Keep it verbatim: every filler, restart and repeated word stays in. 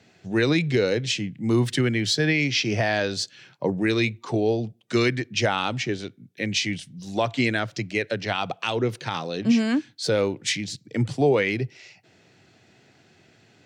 really good. She moved to a new city. She has a really cool, good job. She has, a, and she's lucky enough to get a job out of college. Mm-hmm. So she's employed.